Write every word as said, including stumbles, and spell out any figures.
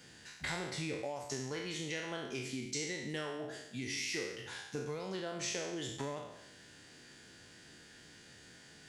Coming to you often. Ladies and gentlemen, if you didn't know, you should. The Brilliantly Dumb Show is brought